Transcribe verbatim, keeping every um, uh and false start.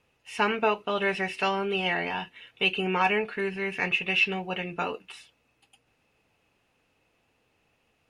Some boat builders are still in the area, making modern cruisers and traditional wooden boats.